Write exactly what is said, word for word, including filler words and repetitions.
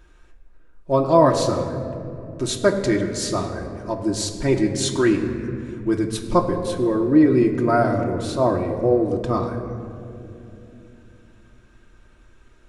On our side, the spectator's side of this painted screen, with its puppets who are really glad or sorry all the time.